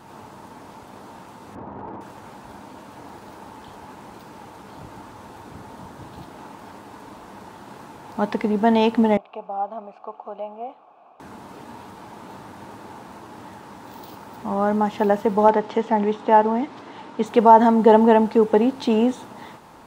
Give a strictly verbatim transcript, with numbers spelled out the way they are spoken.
और तकरीबन एक मिनट के बाद हम इसको खोलेंगे और माशाल्लाह से बहुत अच्छे सैंडविच तैयार हुए हैं। इसके बाद हम गरम गरम के ऊपर ही चीज़